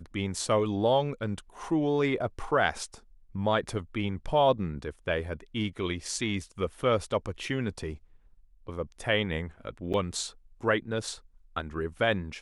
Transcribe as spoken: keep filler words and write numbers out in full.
been so long and cruelly oppressed, might have been pardoned if they had eagerly seized the first opportunity of obtaining at once greatness and revenge.